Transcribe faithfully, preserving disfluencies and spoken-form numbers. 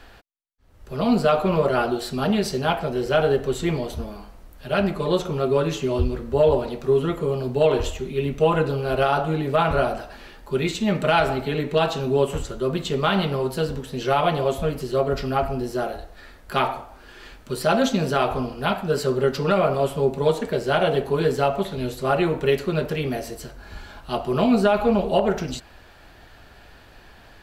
Po novom zakonu o radu smanjuje se naknada zarade po svim osnovama. Radnik odlaskom na godišnji odmor, bolovanje prouzrokovano bolešću ili povredom na radu ili van rada, korišćenjem praznika ili plaćenog odsustva dobit će manje novca zbog snižavanja osnovice za obračun naknade zarade. Kako? Po sadašnjem zakonu naknada se obračunava na osnovu proseka zarade koju je zaposleni ostvario u prethodna tri meseca, a po novom zakonu obračun će